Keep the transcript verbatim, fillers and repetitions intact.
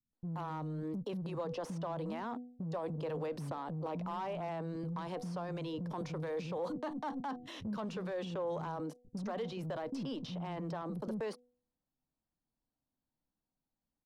Um, if you are just starting out, don't get a website. Like I am, I have so many controversial, controversial um, strategies that I teach. And um, for the first